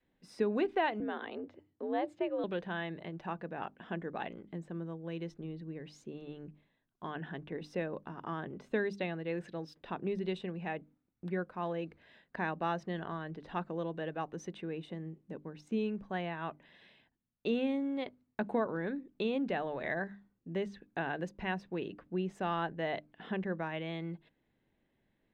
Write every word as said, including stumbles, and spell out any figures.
So with that in mind, let's take a little bit of time and talk about Hunter Biden and some of the latest news we are seeing on Hunter. So uh, on Thursday on the Daily Signal's Top News Edition, we had your colleague Kyle Bosnan on to talk a little bit about the situation that we're seeing play out in a courtroom in Delaware. This uh, this past week, we saw that Hunter Biden